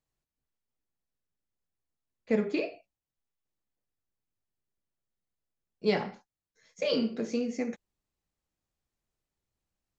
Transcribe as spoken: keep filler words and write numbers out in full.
Quero o quê? Yeah. Sim, assim sempre.